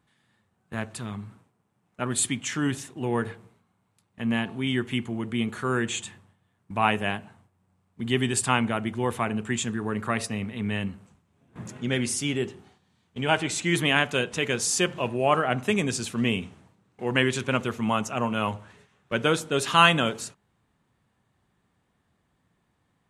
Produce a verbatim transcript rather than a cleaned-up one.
that um, that would speak truth, Lord, and that we, your people, would be encouraged by that. We give you this time, God. Be glorified in the preaching of your word. In Christ's name, amen. You may be seated. And you'll have to excuse me. I have to take a sip of water. I'm thinking this is for me. Or maybe it's just been up there for months. I don't know. But those those high notes.